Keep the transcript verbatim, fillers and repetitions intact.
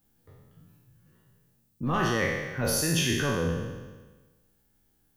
Majek has since recovered.